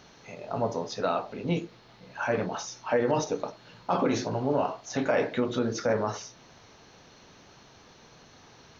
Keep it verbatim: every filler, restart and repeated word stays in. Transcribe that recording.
えー、Amazon セダーアプリに入れます。入れますというか、アプリそのものは世界共通で使えます。